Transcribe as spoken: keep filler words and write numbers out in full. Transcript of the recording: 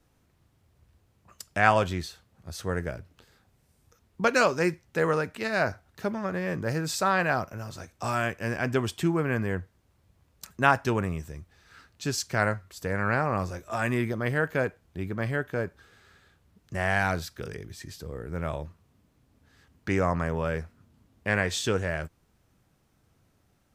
Allergies. I swear to God. But no, they, they were like, yeah, come on in. They had a sign out. And I was like, all right. And, and there was two women in there not doing anything. Just kind of standing around. And I was like, oh, I need to get my hair cut. Need to get my hair cut. Nah, I'll just go to the A B C store. Then I'll be on my way. And I should have.